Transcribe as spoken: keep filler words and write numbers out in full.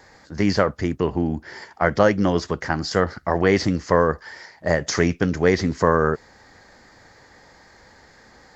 These are people who are diagnosed with cancer, are waiting for uh, treatment, waiting for